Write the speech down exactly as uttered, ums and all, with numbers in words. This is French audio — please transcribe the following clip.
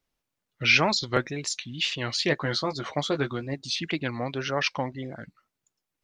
Jan Zwogalski fit ainsi la connaissance de François de Gonnet, disciple également de Georges Canguilhem.